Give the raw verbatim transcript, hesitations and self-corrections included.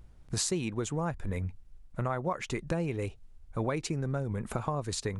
The seed was ripening, and I watched it daily, awaiting the moment for harvesting.